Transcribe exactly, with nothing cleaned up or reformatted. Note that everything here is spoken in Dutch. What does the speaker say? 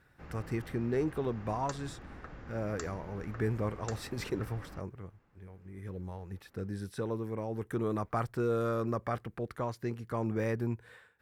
Dat heeft geen enkele basis. Uh, ja, ik ben daar alleszins geen voorstander van. Ja, niet, helemaal niet. Dat is hetzelfde verhaal. Daar kunnen we een aparte, een aparte podcast denk ik aan wijden.